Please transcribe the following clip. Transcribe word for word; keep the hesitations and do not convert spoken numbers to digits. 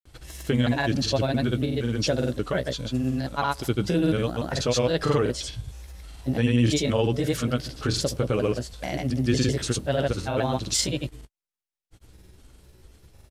Thing and it's just the correct after the actual correct. And then you see all the different crystal pellets, and this is the crystal pellet that I want to see.